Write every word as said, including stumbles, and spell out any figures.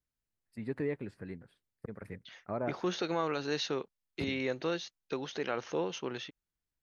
Sí, yo te diría que los felinos, cien por ciento. Y Ahora, justo que me hablas de eso, sí. ¿y entonces te gusta ir al zoo? ¿Sueles ir?